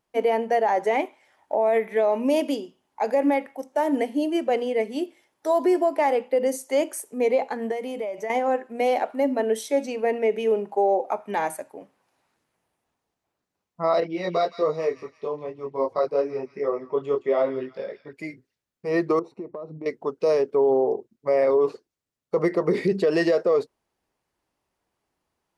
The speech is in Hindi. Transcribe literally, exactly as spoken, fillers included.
मेरे अंदर आ जाएं और मे बी अगर मैं कुत्ता नहीं भी बनी रही तो भी वो कैरेक्टरिस्टिक्स मेरे अंदर ही रह जाएं और मैं अपने मनुष्य जीवन में भी उनको अपना सकूं। हाँ, ये बात तो है। कुत्तों में जो वफादारी रहती है, उनको जो प्यार मिलता है, क्योंकि मेरे दोस्त के पास भी एक कुत्ता है, तो मैं उस कभी कभी चले जाता हूँ